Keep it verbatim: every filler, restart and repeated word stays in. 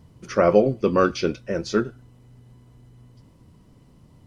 "Travel," the merchant answered.